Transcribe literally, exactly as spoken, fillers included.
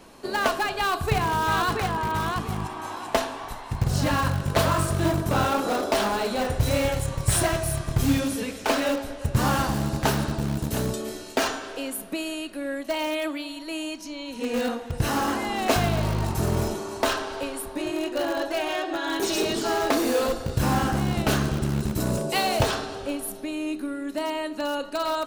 La caña fea, Jah Rastafari, fire, dance, sex, music, hip hop is bigger than religion. Hip hop hey. is bigger than my nigga. Hip hop hey. is bigger than the government.